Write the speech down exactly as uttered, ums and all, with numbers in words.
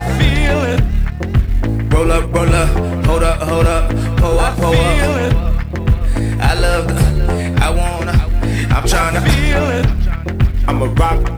Feel it. Roll up, roll up, hold up, hold up, pull up, pull up. I love the, I wanna, I'm trying to feel it. I'm a rock